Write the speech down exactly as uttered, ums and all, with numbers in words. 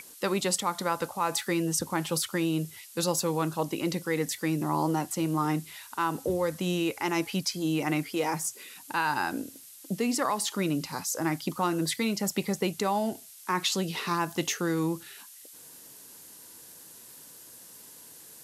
that we just talked about, the quad screen, the sequential screen. There's also one called the integrated screen. They're all in that same line. Um, or the N I P T, N I P S. Um, these are all screening tests. And I keep calling them screening tests because they don't actually have the true